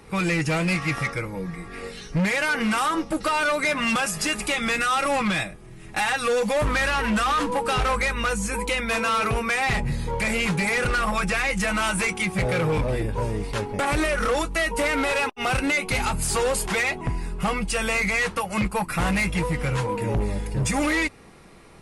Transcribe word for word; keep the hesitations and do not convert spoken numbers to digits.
को ले जाने की फिक्र होगी। मेरा नाम पुकारोगे मस्जिद के मीनारों में, ऐ लोगों मेरा नाम पुकारोगे मस्जिद के मीनारों में, कहीं देर ना हो जाए जनाजे की फिक्र होगी। पहले रोते थे मेरे मरने के अफसोस पे, हम चले गए तो उनको खाने की फिक्र होगी। जूं ही